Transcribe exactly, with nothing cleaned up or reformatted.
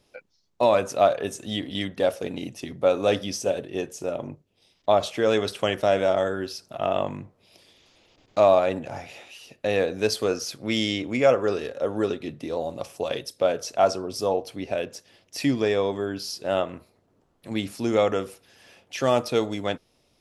Oh, it's uh, it's you you definitely need to. But like you said, it's um Australia was twenty-five hours. Um uh and I, uh, this was we we got a really a really good deal on the flights, but as a result, we had two layovers. Um we flew out of Toronto. We went